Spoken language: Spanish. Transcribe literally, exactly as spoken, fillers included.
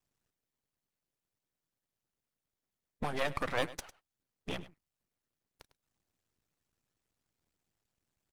Muy bien, correcto. Bien.